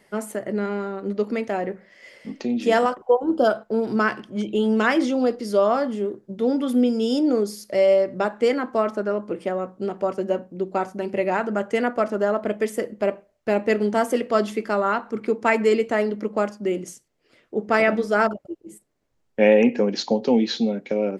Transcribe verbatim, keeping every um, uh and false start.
Nossa, na, no documentário. Que Entendi. ela conta um- ma- em mais de um episódio de um dos meninos é, bater na porta dela, porque ela na porta da- do quarto da empregada, bater na porta dela para para perguntar se ele pode ficar lá, porque o pai dele tá indo pro quarto deles. O pai Caramba. abusava deles. É, então, eles contam isso naquela